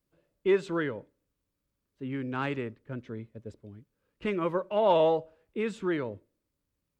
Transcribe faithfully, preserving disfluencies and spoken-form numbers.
Israel. It's a united country at this point. King over all Israel.